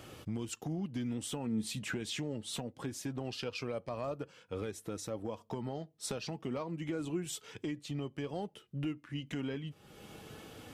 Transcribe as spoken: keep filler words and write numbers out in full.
Moscou, dénonçant une situation sans précédent, cherche la parade. Reste à savoir comment, sachant que l'arme du gaz russe est inopérante depuis que la Lituanie